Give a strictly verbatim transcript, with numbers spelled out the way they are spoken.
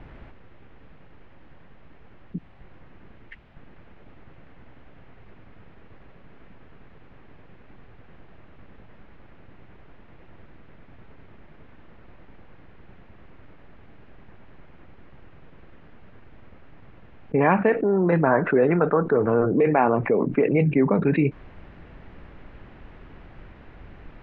Thì Assets bên bà ấy chủ yếu, nhưng mà tôi tưởng là bên bà là kiểu viện nghiên cứu các thứ thì